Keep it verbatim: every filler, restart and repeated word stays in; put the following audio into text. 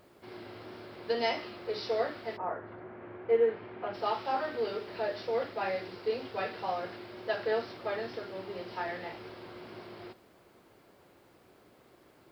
The neck is short and arched. It is a soft powder blue cut short by a distinct white collar that fails to quite encircle the entire neck.